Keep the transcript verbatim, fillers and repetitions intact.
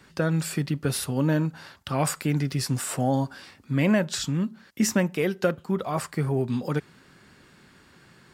dann für die Personen draufgehen, die diesen Fonds managen. Ist mein Geld dort gut aufgehoben? Oder